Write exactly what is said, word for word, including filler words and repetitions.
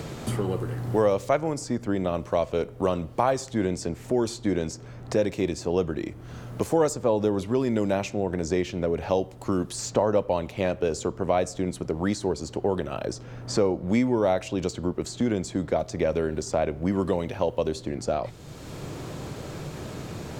For Liberty. We're a five oh one c three nonprofit run by students and for students dedicated to Liberty. Before S F L, there was really no national organization that would help groups start up on campus or provide students with the resources to organize. So we were actually just a group of students who got together and decided we were going to help other students out.